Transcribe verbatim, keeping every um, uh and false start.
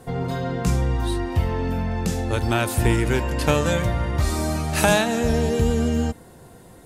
but my favorite color has